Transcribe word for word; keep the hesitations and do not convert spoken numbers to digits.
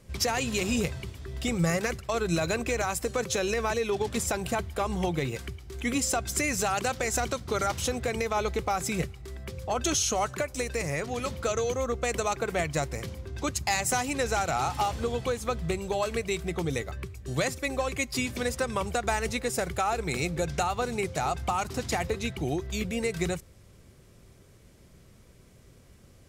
सच्चाई यही है कि मेहनत और लगन के रास्ते पर चलने वाले लोगों की संख्या कम हो गई है, क्योंकि सबसे ज्यादा पैसा तो करप्शन करने वालों के पास ही है। और जो शॉर्टकट लेते हैं वो लोग करोड़ों रुपए दबाकर बैठ जाते हैं। कुछ ऐसा ही नजारा आप लोगों को इस वक्त बंगाल में देखने को मिलेगा। वेस्ट बंगाल के चीफ मिनिस्टर ममता बनर्जी के सरकार में गद्दावर नेता पार्थ चैटर्जी को ईडी ने गिरफ्तार